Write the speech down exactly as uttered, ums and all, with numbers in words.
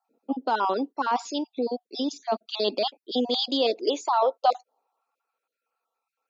Inbound passing loop is located immediately south of